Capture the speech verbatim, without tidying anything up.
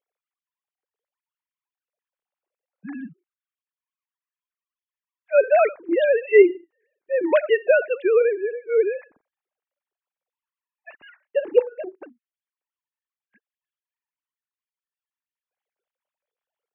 Salak ya şey. Ben paketler satıyorlar evleri böyle.